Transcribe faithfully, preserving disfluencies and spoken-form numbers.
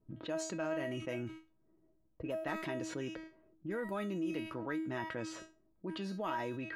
just about anything. To get that kind of sleep, you're going to need a great mattress, which is why we